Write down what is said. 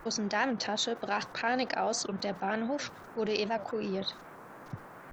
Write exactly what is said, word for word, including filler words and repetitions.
Großen Damentasche brach Panik aus und der Bahnhof wurde evakuiert.